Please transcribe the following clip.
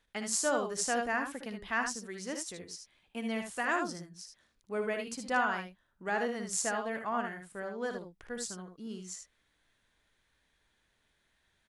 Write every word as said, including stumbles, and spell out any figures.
and so the South African passive resistors, in their thousands, were ready to die rather than sell their honor for a little personal ease.